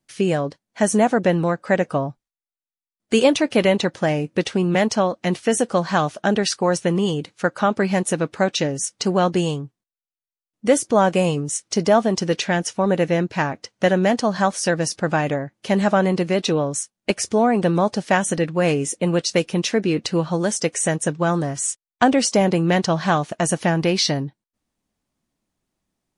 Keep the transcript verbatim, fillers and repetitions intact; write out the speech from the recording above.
field, has never been more critical. The intricate interplay between mental and physical health underscores the need for comprehensive approaches to well-being. This blog aims to delve into the transformative impact that a mental health service provider can have on individuals, exploring the multifaceted ways in which they contribute to a holistic sense of wellness, understanding mental health as a foundation.